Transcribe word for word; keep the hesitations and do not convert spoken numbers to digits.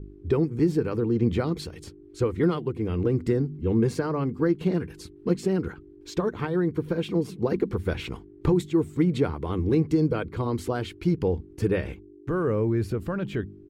don't visit other leading job sites. So if you're not looking on LinkedIn, you'll miss out on great candidates like Sandra. Start hiring professionals like a professional. Post your free job on linkedin dot com slash people today. Burrow is a furniture...